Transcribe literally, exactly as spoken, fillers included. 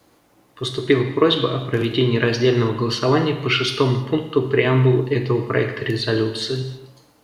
Поступила просьба о проведении раздельного голосования по шестому пункту преамбулы этого проекта резолюции.